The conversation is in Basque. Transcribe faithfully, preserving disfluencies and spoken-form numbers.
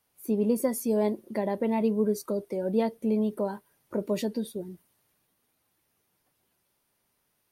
Zibilizazioen garapenari buruzko teoria klinikoa proposatu zuen.